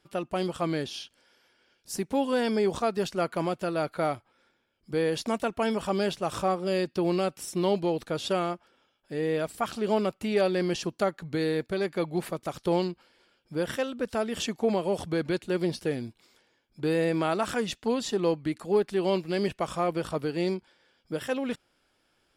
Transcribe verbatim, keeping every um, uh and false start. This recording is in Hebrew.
אלפיים וחמש. סיפור מיוחד יש להקמת הלהקה. בשנת אלפיים וחמש, לאחר תאונת סנובורד קשה, הפך לירון עטיה למשותק בפלג הגוף התחתון, והחל בתהליך שיקום ארוך בבית לוינשטיין. במהלך האשפוז שלו ביקרו את לירון בני משפחה וחברים, והחלו